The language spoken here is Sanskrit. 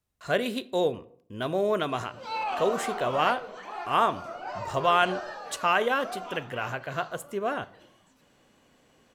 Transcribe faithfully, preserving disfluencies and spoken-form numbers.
हरिः ओम् नमो नमः कौशिक वा आम् भवान् छायाचित्रग्राहकः अस्ति वा